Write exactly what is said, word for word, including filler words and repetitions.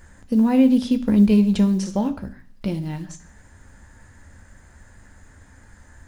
Then why did he keep her in Davy Jones's locker? Dan asked.